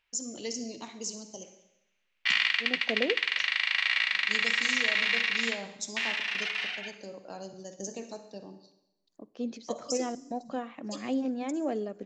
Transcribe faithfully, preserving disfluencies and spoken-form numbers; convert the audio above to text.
لازم لازم احجز يوم الثلاث. يوم الثلاث بيبقى فيه بيبقى فيه خصومات على التذاكر بتاعت الطيران، على التذاكر بتاعت الطيران. اوكي، انتي بتدخلي على موقع معين يعني ولا